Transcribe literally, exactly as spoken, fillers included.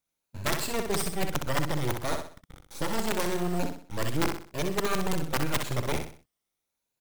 దక్షిణ పెసిఫిక్ ప్రాంతం యొక్క సహజ వనరులు మరియు ఎన్విరాన్మెంట్ పరిరక్షణపై